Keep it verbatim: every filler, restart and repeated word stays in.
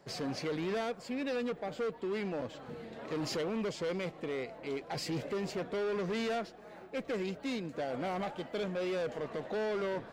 Esencialidad, si bien el año pasado tuvimos el segundo semestre eh, asistencia todos los días, esta es distinta, nada más que tres medidas de protocolo.